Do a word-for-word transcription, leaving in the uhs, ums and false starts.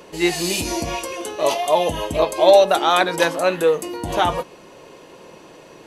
Just me. Of all, of all the artists that's under top of